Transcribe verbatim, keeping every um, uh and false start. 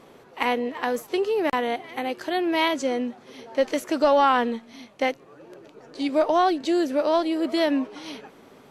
And I was thinking about it, and I couldn't imagine that this could go on, that we're all Jews, we're all Yehudim,